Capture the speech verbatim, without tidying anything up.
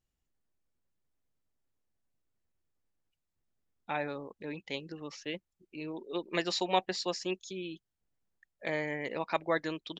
Ah, eu, eu entendo você. Eu, eu- mas eu sou uma pessoa assim que é, eu acabo guardando tudo